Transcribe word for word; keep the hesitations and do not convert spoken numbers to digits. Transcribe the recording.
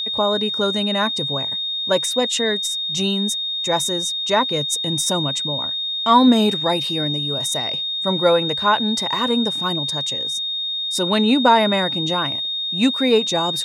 high-quality clothing and activewear, like sweatshirts, jeans, dresses, jackets, and so much more. All made right here in the U S A, from growing the cotton to adding the final touches. So when you buy American Giant, you create jobs